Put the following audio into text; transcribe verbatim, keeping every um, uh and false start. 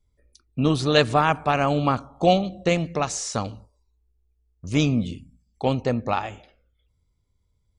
nos levar para uma contemplação. Vinde, contemplai.